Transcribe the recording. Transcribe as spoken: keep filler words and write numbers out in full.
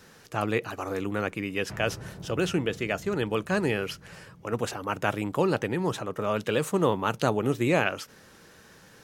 Álvaro de Luna de aquí de Illescas sobre su investigación en volcanes. Bueno, pues a Marta Rincón la tenemos al otro lado del teléfono. Marta, buenos días.